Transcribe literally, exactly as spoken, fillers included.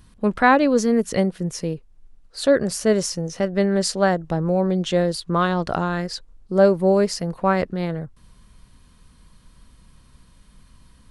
When Prouty was in its infancy, certain citizens had been misled by Mormon Joe's mild eyes, low voice, and quiet manner.